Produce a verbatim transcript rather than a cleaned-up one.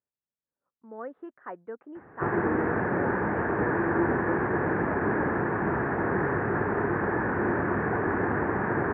মই সেই খাদ্যখিনি চাই